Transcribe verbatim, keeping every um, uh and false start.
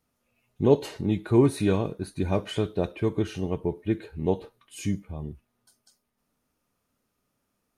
Nord-Nikosia ist die Hauptstadt der türkischen Republik Nordzypern.